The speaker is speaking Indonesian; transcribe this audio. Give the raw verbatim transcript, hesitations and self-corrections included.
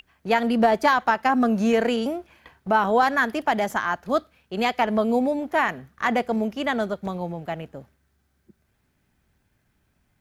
yang dibaca apakah menggiring bahwa nanti pada saat H U T ini akan mengumumkan, ada kemungkinan untuk mengumumkan itu?